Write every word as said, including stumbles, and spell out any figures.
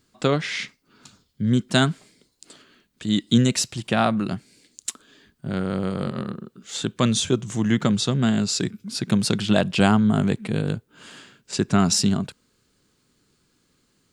Toche, mi-temps, puis inexplicable. Euh, c'est pas une suite voulue comme ça, mais c'est, c'est comme ça que je la jamme avec euh, ces temps-ci, en tout cas.